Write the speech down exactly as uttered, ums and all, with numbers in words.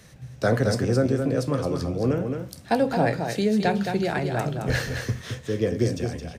Danke, dass wir hier sein dürfen erstmal. Hallo Simone. Hallo Kai, vielen Dank für die Einladung. Sehr gerne, wir sind ja eigentlich